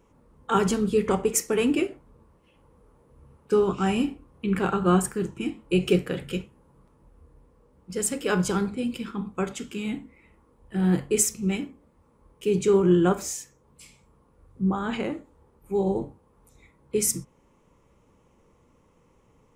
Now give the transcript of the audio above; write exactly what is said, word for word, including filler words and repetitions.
आज हम ये टॉपिक्स पढ़ेंगे, तो आए इनका आगाज़ करते हैं एक एक करके। जैसा कि आप जानते हैं कि हम पढ़ चुके हैं इसमें कि जो लफ्ज़ माँ है वो इस